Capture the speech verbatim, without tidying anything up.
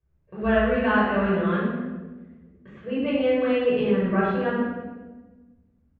whatever you got going on, sleeping in late and rushing out the